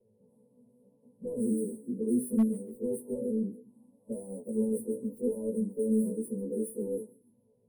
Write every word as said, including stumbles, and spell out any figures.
No, he, he believes in uh, his role squad, and uh, everyone was working so hard and training every single day for